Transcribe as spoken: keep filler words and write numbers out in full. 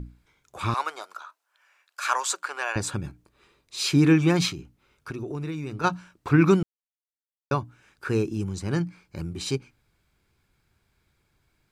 광화문 연가, 가로수 그늘 아래 서면, 시를 위한 시, 그리고 오늘의 유행가 붉은 그의 이문세는 엠비씨